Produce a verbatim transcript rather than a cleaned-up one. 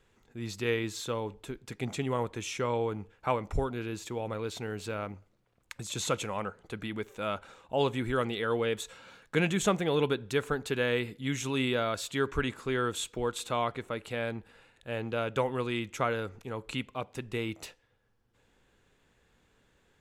these days. So to, to continue on with this show and how important it is to all my listeners, um, it's just such an honor to be with uh, all of you here on the airwaves. Going to do something a little bit different today. Usually uh, steer pretty clear of sports talk if I can, and uh, don't really try to, you know, keep up to date